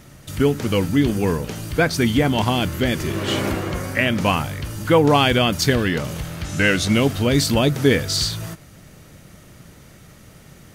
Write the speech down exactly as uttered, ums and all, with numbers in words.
Built for the real world. That's the Yamaha Advantage. And by Go Ride Ontario. There's no place like this.